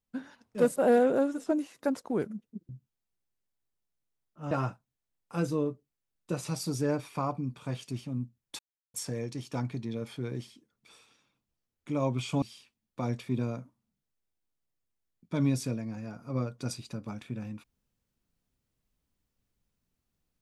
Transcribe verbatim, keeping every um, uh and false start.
Ja. Das, äh, das fand ich ganz cool. Ja, also das hast du sehr farbenprächtig und toll erzählt. Ich danke dir dafür. Ich glaube schon, ich bald wieder, bei mir ist ja länger her, aber dass ich da bald wieder hin